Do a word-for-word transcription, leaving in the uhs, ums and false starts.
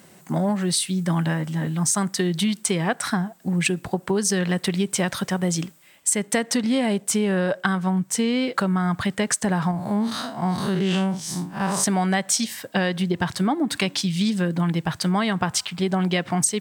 Bon, je suis dans la, la, l'enceinte du théâtre où je propose l'atelier Théâtre Terre d'Asile. Cet atelier a été euh, inventé comme un prétexte à la rencontre des gens forcément natifs euh, du département, mais en tout cas qui vivent dans le département et en particulier dans le Gap-Pensée,